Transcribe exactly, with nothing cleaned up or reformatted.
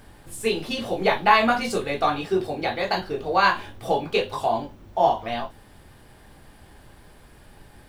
สิ่งที่ผมอยากได้มากที่สุดเลยตอนนี้คือผมอยากได้ตังค์คืนเพราะว่าผมเก็บของออกแล้ว